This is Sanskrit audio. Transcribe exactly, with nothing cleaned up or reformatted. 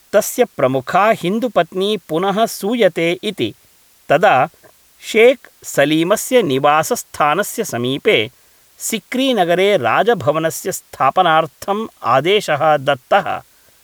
तस्य प्रमुखा हिन्दुपत्नी पुनः सूयते इति, तदा शेख् सलीमस्य निवासस्थानस्य समीपे सिक्रीनगरे राजभवनस्य स्थापनार्थम् आदेशः दत्तः।